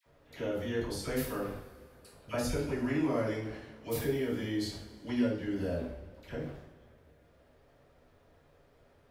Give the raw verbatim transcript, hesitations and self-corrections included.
vehicle safer by simply relining with any of these. We undo that, okay?